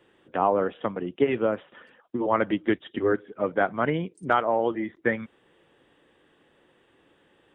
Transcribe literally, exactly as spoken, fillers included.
dollar somebody gave us. We want to be good stewards of that money. Not all of these things